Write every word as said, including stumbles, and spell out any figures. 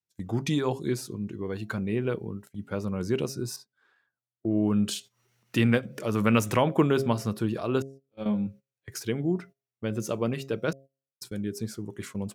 wie gut die auch ist und über welche Kanäle und wie personalisiert das ist. Und den, also wenn das ein Traumkunde ist, machst du natürlich alles ähm, extrem gut. Wenn es jetzt aber nicht der Beste ist, wenn die jetzt nicht so wirklich von uns